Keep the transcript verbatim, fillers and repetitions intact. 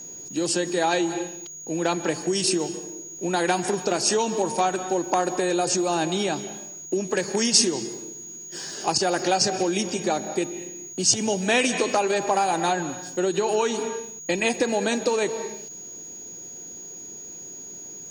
Yo sé que hay un gran prejuicio, una gran frustración por, far, por parte de la ciudadanía, un prejuicio hacia la clase política que hicimos mérito tal vez para ganarnos. Pero yo hoy, en este momento de